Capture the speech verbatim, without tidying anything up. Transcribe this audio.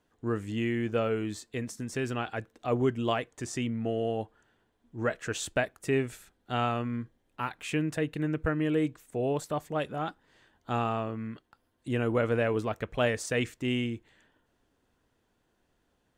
review those instances, and I I, I would like to see more retrospective um, action taken in the Premier League for stuff like that. Um, you know, whether there was like a player safety